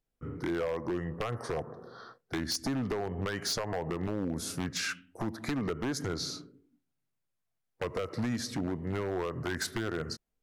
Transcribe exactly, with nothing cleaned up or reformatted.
they are going bankrupt, they still don't make some of the moves which could kill the business, but at least you would know the experience.